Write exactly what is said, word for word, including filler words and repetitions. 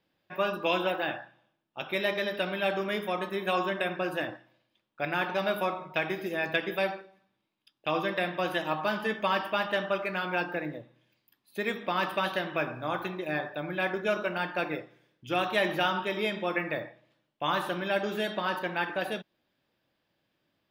Temples बहुत ज़्यादा हैं, अकेले अकेले तमिलनाडु में ही फोर्टी थ्री थाउजेंड टेम्पल्स हैं, कर्नाटका में thirty thirty five thousand temples हैं। अपन सिर्फ पाँच पाँच टेम्पल के नाम याद करेंगे, सिर्फ पाँच पाँच टेम्पल नॉर्थ इंडिया तमिलनाडु के और कर्नाटका के, जो आके एग्जाम के लिए इंपॉर्टेंट है। पाँच तमिलनाडु से, पाँच कर्नाटका से,